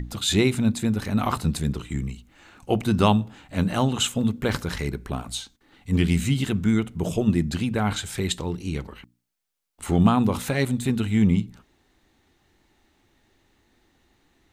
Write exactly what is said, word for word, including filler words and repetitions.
zevenentwintig en achtentwintig juni. Op de Dam en elders vonden plechtigheden plaats. In de rivierenbuurt begon dit driedaagse feest al eerder. Voor maandag vijfentwintig juni